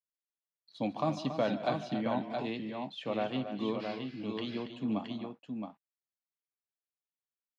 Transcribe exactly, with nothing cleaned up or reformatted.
Son principal affluent est, sur la rive gauche, le río Tuma.